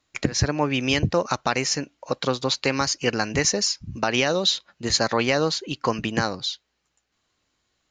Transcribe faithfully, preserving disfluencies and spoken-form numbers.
En el tercer movimiento aparecen otros dos temas irlandeses, variados, desarrollados y combinados.